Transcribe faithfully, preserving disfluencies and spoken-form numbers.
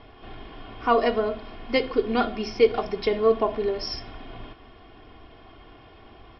However, that could not be said of the general populace.